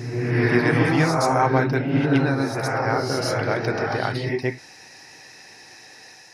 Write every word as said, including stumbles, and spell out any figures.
Die Renovierungsarbeiten im Inneren des Theaters leitete der Architekt